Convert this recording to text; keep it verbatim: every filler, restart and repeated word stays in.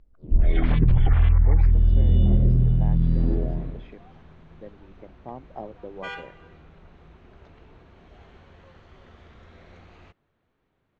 First concern is to patch the holes in the ship. Then we can pump out the water.